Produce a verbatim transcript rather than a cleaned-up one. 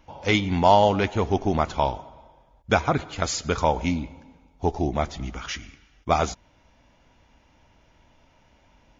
ای مالک حکومت ها، به هر کس بخواهی حکومت میبخشی و از